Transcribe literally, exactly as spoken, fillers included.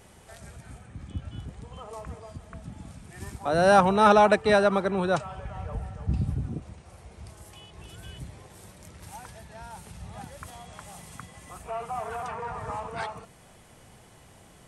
आ जा हुण ना हिला डके, आ जा मगर नूं हो जा।